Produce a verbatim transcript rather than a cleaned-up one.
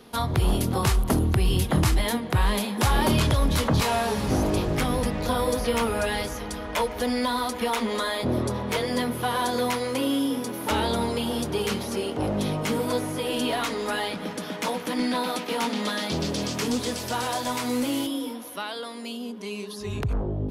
People to read them and write. Why don't you just go close your eyes, open up your mind, and then follow me, follow me deep sea. You will see I'm right. Open up your mind, you just follow me, follow me deep sea.